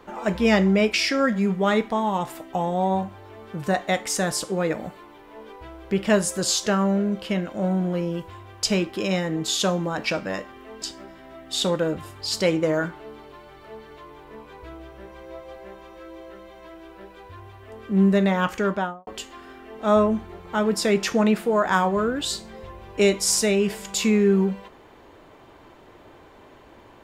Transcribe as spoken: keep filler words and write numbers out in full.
Again, make sure you wipe off all the excess oil, because the stone can only take in so much of it. Sort of stay there. And then after about, oh, I would say twenty-four hours, it's safe to